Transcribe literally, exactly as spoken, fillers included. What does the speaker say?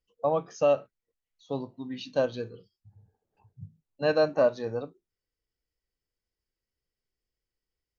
Ama kısa soluklu bir işi tercih ederim. Neden tercih ederim?